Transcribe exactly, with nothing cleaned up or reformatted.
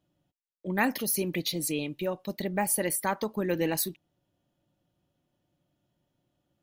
Un altro semplice esempio potrebbe essere stato quello della successiva